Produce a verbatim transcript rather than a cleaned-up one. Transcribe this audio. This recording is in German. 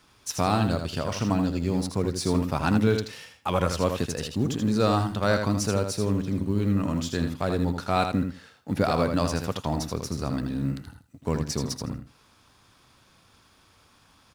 Zahlen. Da habe ich ja auch schon mal eine Regierungskoalition verhandelt. Aber das läuft jetzt echt gut in dieser Dreierkonstellation mit den Grünen und den Freidemokraten. Und wir arbeiten auch sehr vertrauensvoll zusammen in den Koalitionsrunden.